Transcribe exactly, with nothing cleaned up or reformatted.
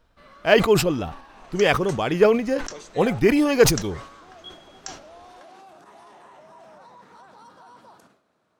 এই কৌশল্যা, তুমি এখনো বাড়ি যাওনি যে? অনেক দেরি হয়ে গেছে তো।